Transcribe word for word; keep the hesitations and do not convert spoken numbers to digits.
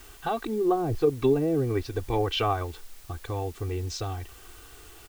"How can you lie so glaringly to the poor child?" I called from the inside.